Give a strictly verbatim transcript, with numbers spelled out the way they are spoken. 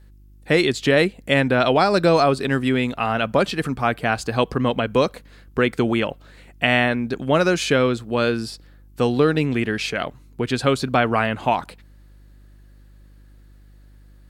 Hey, it's Jay, and uh, a while ago I was interviewing on a bunch of different podcasts to help promote my book, Break the Wheel, and one of those shows was the Learning Leaders Show, which is hosted by Ryan Hawk.